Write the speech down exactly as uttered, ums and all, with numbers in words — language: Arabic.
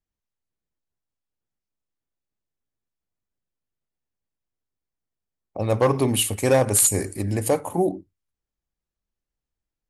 انا برضو مش فاكرها، بس اللي فاكره